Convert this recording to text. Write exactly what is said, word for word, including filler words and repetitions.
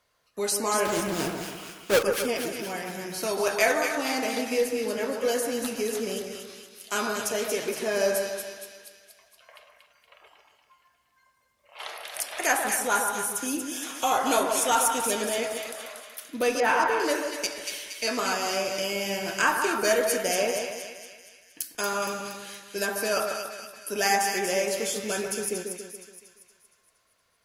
We're smarter than him, but we can't be smarter than him. So whatever plan that he gives me, whatever blessing he gives me, I'm going to take it because I got some Slotsky's tea, or no, Slotsky's lemonade. But yeah, I've been M I A, and I feel better today um, than I felt the last three days, which was Monday, Tuesday,